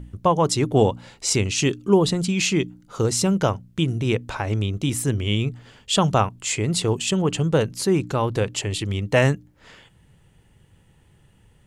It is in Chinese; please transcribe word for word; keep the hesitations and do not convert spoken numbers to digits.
报告结果显示，洛杉矶市和香港并列排名第四名，上榜全球生活成本最高的城市名单。